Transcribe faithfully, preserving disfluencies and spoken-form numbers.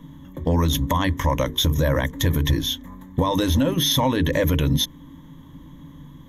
or as byproducts of their activities. While there's no solid evidence